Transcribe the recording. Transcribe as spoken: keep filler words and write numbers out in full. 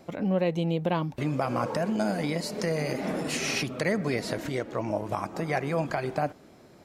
Nu din Ibram. Limba maternă este și trebuie să fie promovată, iar eu în calitate